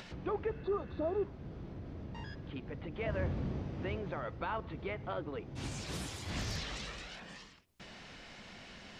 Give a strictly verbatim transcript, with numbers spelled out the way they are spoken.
Don't get too excited. Keep it together. Things are about to get ugly.